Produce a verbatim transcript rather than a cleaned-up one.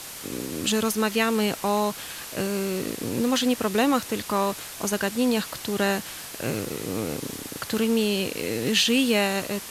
że rozmawiamy o, no może nie problemach, tylko o zagadnieniach, które, którymi żyje